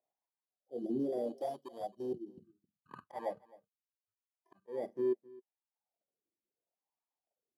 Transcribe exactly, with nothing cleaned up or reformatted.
แต่ไม่มีอะไรแก้ตัวที่อะไรก็อยากที่